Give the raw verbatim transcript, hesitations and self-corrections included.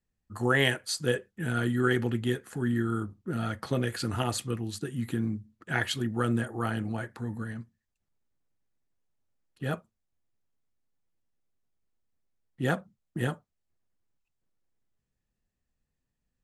grants that uh, you're able to get for your uh, clinics and hospitals that you can actually run that Ryan White program. Yep. Yep. Yep.